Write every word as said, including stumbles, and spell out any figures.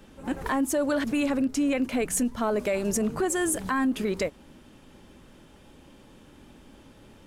And so we'll be having tea and cakes and parlour games and quizzes and reading.